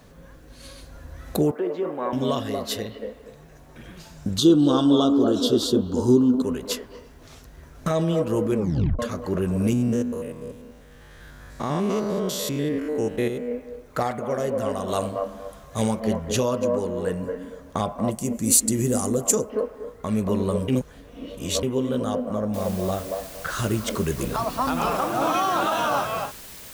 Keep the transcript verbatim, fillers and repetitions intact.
কোর্টে যে মামলা হয়েছে, যে মামলা করেছে সে ভুল করেছে। আমি রবীন্দ্রনাথ ঠাকুরের নিন্দা করি। আমি কোর্টে কাঠগড়ায় দাঁড়ালাম, আমাকে জজ বললেন আপনি কি পিস টিভির আলোচক? আমি বললাম ইসনি বললেন আপনার মামলা খারিজ করে দিলাম।